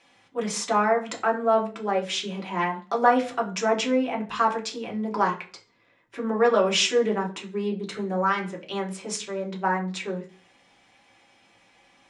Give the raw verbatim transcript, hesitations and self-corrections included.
What a starved, unloved life she had had, a life of drudgery and poverty and neglect, for Marilla was shrewd enough to read between the lines of Anne's history and divine truth.